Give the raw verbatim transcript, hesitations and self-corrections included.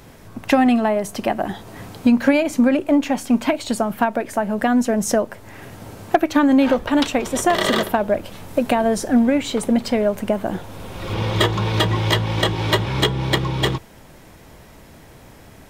joining layers together. You can create some really interesting textures on fabrics like organza and silk. Every time the needle penetrates the surface of the fabric, it gathers and ruches the material together.